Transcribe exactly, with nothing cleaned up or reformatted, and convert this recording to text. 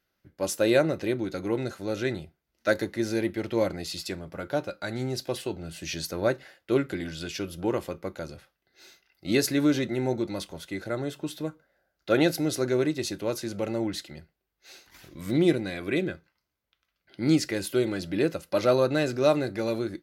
постоянно требуют огромных вложений, так как из-за репертуарной системы проката они не способны существовать только лишь за счет сборов от показов. Если выжить не могут московские храмы искусства, то нет смысла говорить о ситуации с барнаульскими. В мирное время низкая стоимость билетов, пожалуй, одна из главных головых,